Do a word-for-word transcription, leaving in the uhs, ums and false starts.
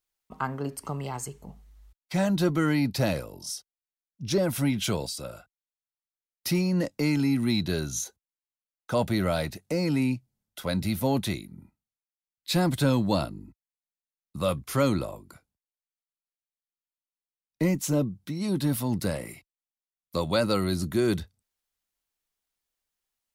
anglickom jazyku. Canterbury Tales, Geoffrey Chaucer. Teen Ailey Readers. Copyright Ailey twenty fourteen. Chapter one. The Prologue. It's a beautiful day. The weather is good.